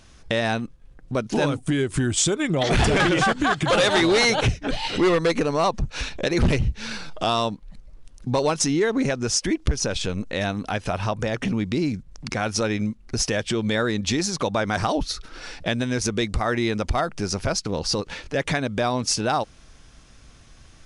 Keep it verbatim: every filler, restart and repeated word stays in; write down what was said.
And but then well, if, you, if you're sitting all the time, it should be a but every week we were making them up. Anyway, um, but once a year we had the street procession, and I thought, how bad can we be? God's letting the statue of Mary and Jesus go by my house. And then there's a big party in the park. There's a festival. So that kind of balanced it out.